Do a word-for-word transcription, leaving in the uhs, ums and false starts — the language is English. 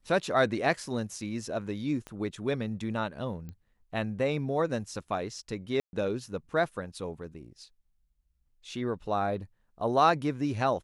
Such are the excellencies of the youth which women do not own, and they more than suffice to give those the preference over these." She replied, "Allah give thee health.